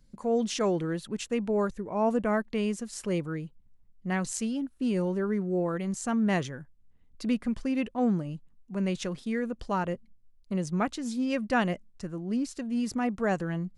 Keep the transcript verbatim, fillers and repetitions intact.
cold shoulders which they bore through all the dark days of slavery, now see and feel their reward in some measure, to be completed only when they shall hear the plaudit, inasmuch as ye have done it to the least of these my brethren,